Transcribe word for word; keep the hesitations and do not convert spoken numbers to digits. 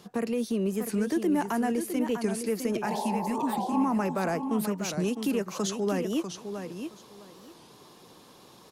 Парлехи медицинадытыме анализсембе тюрслевзен архивебе узухи мамай барай. Унзабышне керек хышхулари.